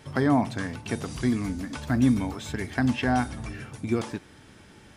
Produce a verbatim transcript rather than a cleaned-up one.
Hayate, Ketapilun, Tmanimo, Sri Hamsha, Yoti.